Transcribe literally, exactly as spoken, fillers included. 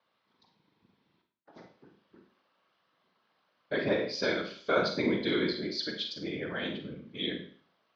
Okay, so the first thing we do is we switch to the arrangement view.